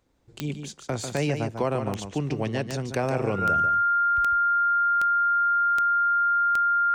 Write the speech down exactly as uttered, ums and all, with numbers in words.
Equips es feia d'acord amb els punts guanyats en cada ronda.